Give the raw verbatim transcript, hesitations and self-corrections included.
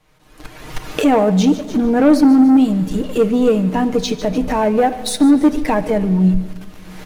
E oggi numerosi monumenti e vie in tante città d'Italia sono dedicate a lui.